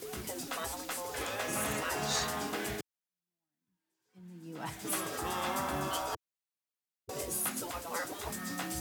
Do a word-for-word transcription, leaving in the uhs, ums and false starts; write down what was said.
because monolingual is much in the U S It's so normal.